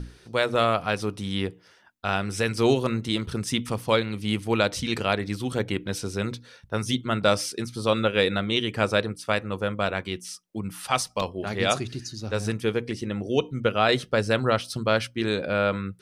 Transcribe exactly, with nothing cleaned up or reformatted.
Weather, also die ähm, Sensoren, die im Prinzip verfolgen, wie volatil gerade die Suchergebnisse sind, dann sieht man das insbesondere in Amerika seit dem zweiten November, da geht es unfassbar hoch her. Da geht's richtig zur Sache. Da sind wir wirklich in einem roten Bereich, bei SEMrush zum Beispiel, ähm,